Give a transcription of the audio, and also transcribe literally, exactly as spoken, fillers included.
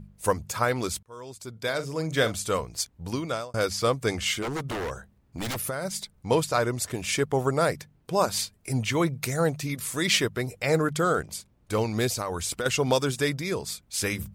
From timeless pearls to dazzling gemstones, Blue Nile has something she'll adore. Need it fast? Most items can ship overnight. Plus, enjoy guaranteed free shipping and returns. Don't miss our special Mother's Day deals. Save